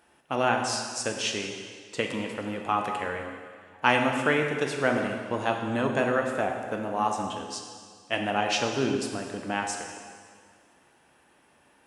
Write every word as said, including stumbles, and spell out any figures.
"Alas," said she, taking it from the apothecary, "I am afraid that this remedy will have no better effect than the lozenges, and that I shall lose my good master."